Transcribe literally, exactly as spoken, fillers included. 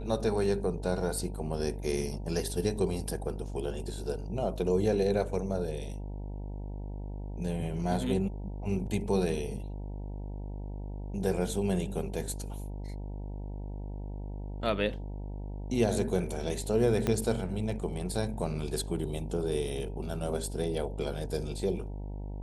No te voy a contar así como de que la historia comienza cuando fulanito se dan. No, te lo voy a leer a forma de, de más Ujú. bien un tipo de, de resumen y contexto. A ver. Y haz de cuenta, la historia de esta Remina comienza con el descubrimiento de una nueva estrella o planeta en el cielo.